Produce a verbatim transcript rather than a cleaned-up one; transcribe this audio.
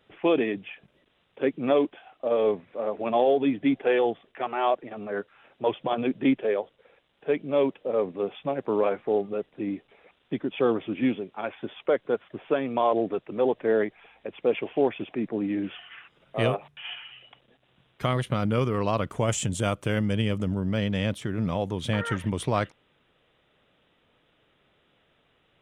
footage, take note of uh, when all these details come out in their most minute details, take note of the sniper rifle that the Secret Service was using. I suspect that's the same model that the military and Special Forces people use. Yep. Uh, Congressman, I know there are a lot of questions out there. Many of them remain answered, and all those answers most likely